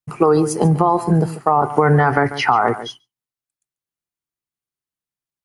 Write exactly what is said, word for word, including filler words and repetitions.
Employees involved in the fraud were never charged.